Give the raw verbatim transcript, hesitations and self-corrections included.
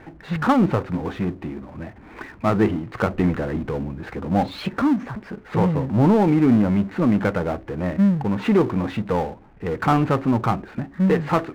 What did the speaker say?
視観察の教えっていうのをね、まあぜひ使ってみたらいいと思うんですけども。視観察。そうそう。ものを見るにはみっつの見方があってね、うん、この視力の視と、えー、観察の観ですね。うん、で、察、